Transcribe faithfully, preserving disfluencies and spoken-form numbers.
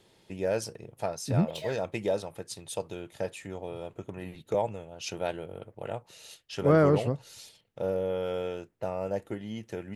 Pégase. Et- enfin, c'est un, Mhm. ouais, un Pégase en fait. C'est une sorte de créature euh, un peu comme les licornes, un cheval, euh, voilà, cheval Ouais, ouais, je volant. vois. Euh, t'as un acolyte,